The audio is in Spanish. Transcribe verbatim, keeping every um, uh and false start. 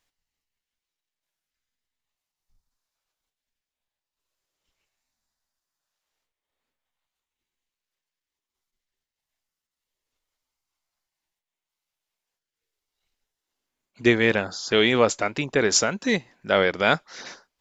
De veras, se oye bastante interesante, la verdad.